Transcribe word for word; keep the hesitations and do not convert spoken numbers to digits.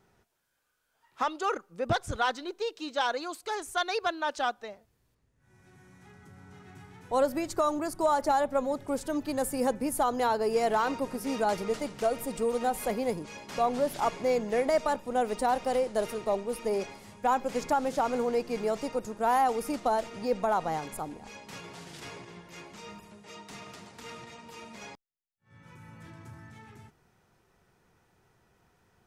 हम जो विभत्स राजनीति की जा रही है उसका हिस्सा नहीं बनना चाहते हैं। और इस बीच कांग्रेस को आचार्य प्रमोद कृष्णम की नसीहत भी सामने आ गई है। राम को किसी राजनीतिक दल से जोड़ना सही नहीं, कांग्रेस अपने निर्णय पर पुनर्विचार करे। दरअसल कांग्रेस ने प्राण प्रतिष्ठा में शामिल होने की नियति को ठुकराया है, उसी पर ये बड़ा बयान सामने आया।